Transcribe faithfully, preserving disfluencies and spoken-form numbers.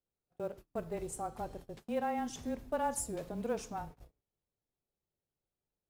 përderisa katër të tjera janë shtyrë për arsye të ndryshme.